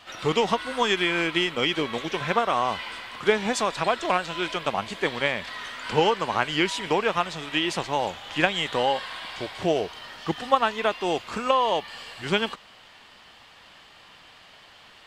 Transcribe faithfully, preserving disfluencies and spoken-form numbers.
더더욱 학부모들이 너희도 농구 좀 해봐라. 그래 해서 자발적으로 하는 선수들이 좀 더 많기 때문에 더 많이 열심히 노력하는 선수들이 있어서 기량이 더 좋고, 그뿐만 아니라 또 클럽 유소년